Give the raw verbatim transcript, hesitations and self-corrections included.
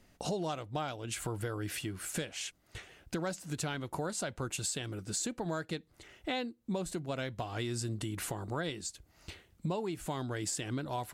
a whole lot of mileage for very few fish. The rest of the time, of course, I purchase salmon at the supermarket, and most of what I buy is indeed farm-raised. Mowi farm-raised salmon offer